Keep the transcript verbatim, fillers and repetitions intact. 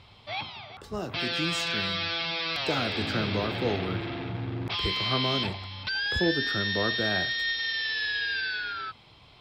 Pluck the G string. Dive the trem bar forward. Pick a harmonic. Pull the trem bar back.